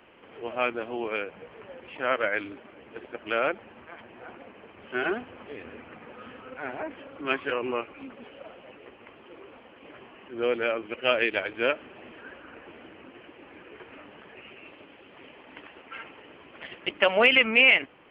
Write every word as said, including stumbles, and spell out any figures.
وهذا هو شارع الاستقلال. ها؟ ما شاء الله. ذولا أصدقائي الأعزاء. التمويل منين؟